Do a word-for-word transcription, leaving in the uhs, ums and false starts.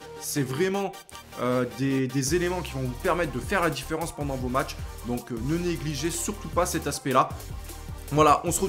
C'est vraiment euh, des, des éléments qui vont vous permettre de faire la différence pendant vos matchs. Donc euh, ne négligez surtout pas cet aspect-là. Voilà, on se retrouve